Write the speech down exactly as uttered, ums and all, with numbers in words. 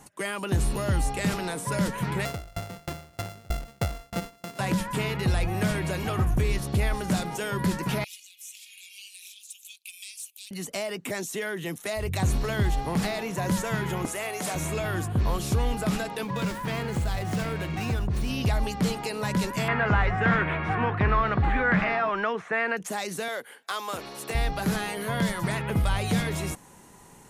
Scramble and swerve, scamming I serve. Like candy, like nerds. I know the feds, cameras I observe, cause the cat just added concierge, emphatic I splurge. On Addies I surge, on Xannies I slurs. On shrooms I'm nothing but a fantasizer. The D M T got me thinking like an analyzer. Smoking on a pure L, no sanitizer. I'ma stand behind her and rap the fire. She's